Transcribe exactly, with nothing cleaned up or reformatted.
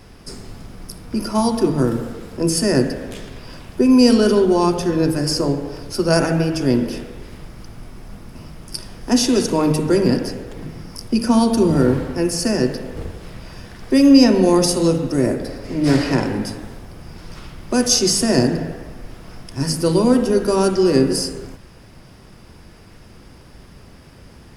He called to her and said, "Bring me a little water in a vessel so that I may drink." As she was going to bring it, he called to her and said, "Bring me a morsel of bread in your hand." But she said, "As the Lord your God lives,